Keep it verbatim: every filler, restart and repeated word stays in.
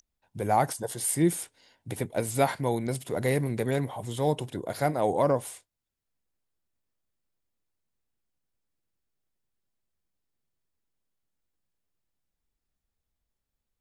بالعكس، ده في الصيف بتبقى الزحمة والناس بتبقى جاية من جميع المحافظات وبتبقى خانقة وقرف.